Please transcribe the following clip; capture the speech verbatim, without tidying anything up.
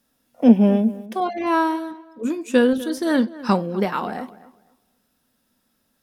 嗯哼。对啊，我就觉得就是很无聊欸。